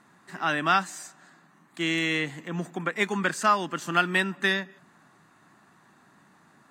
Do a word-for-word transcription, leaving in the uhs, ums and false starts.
Además, que hemos, he conversado personalmente